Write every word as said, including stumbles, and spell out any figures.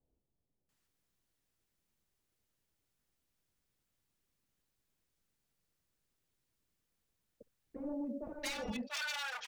Tenho muita